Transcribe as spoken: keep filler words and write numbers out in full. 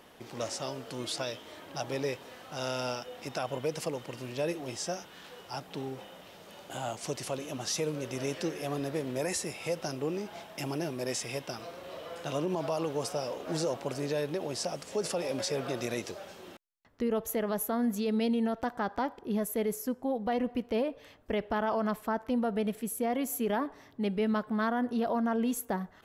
A população tu sai na bele e tá aproveita fala oportunidade o isa atu foti fali ema seru ni direito ema nebe merece retan doni ema nebe merece retan dalam rumah balu gosta usa oportunidade ne o isa atu foti fali ema seru ni direito. Tuir observação de meni nota katak iha seri suku bairupite prepara ona fatim ba beneficiário sira nebe maknaran ia ona lista